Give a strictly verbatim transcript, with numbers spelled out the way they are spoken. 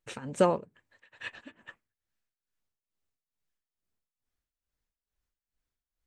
烦躁了。